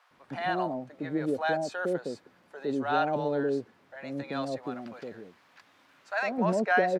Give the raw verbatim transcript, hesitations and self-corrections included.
a panel to give you a flat surface for these rod holders or anything else you want to put here. So I think most guys